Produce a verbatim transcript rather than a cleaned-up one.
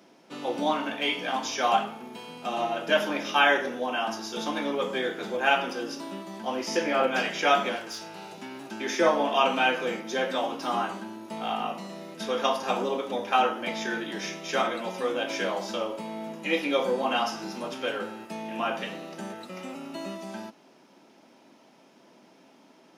a one and an eighth ounce shot, uh, definitely higher than one ounces, so something a little bit bigger, because what happens is on these semi-automatic shotguns, your shell won't automatically eject all the time. Uh, so it helps to have a little bit more powder to make sure that your sh shotgun will throw that shell. So anything over one ounce is much better, in my opinion.